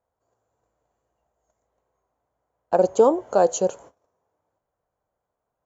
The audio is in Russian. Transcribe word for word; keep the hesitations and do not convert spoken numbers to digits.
артем качер